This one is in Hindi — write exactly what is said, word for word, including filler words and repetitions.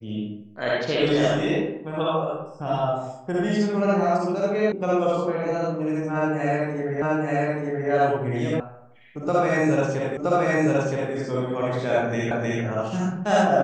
जी। अच्छा तो अच्छा। इसलिए मतलब हाँ, फिर भी इसमें थोड़ा ध्यान सुनकर के कल परसों बैठा था तो मेरे दिमाग में आया कि ये भैया वो भेड़िया, तो तब मैंने सर्च करके तब मैंने सर्च करके इसको भी हॉटस्टार पे देखा देखा था।